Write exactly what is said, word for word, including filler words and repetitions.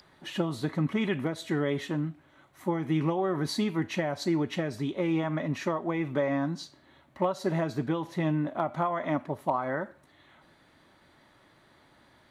shows the completed restoration for the lower receiver chassis, which has the A M and shortwave bands, plus it has the built-in uh, power amplifier.